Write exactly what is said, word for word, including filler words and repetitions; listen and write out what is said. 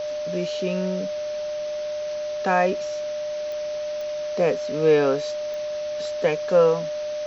wishing tides that will startle